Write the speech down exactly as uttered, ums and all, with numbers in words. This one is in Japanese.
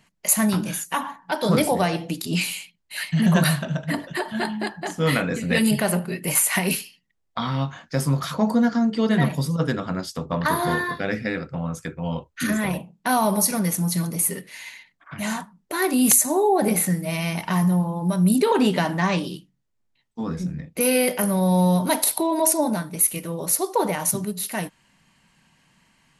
さんにんです。あ、あと猫がそうですね。いっぴき。猫がそうなんですね。よにん家族です。はい。ああ、じゃあその過酷な環境での子はい。育ての話とかもちょっと伺あえればと思うんですけど、いいであ、すか？はい。ああ、もちろんです。もちろんです。はい。やっぱりそうですね。あの、まあ、緑がない。そうですね。で、あの、まあ、気候もそうなんですけど、外で遊ぶ機会